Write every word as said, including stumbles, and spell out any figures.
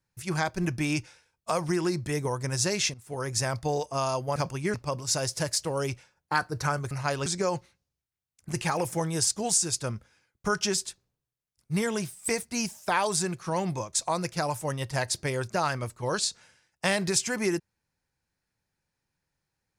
If you happen to be a really big organization, for example, uh, one couple of years publicized tech story at the time, highly years ago, the California school system purchased nearly fifty thousand Chromebooks on the California taxpayer's dime, of course, and distributed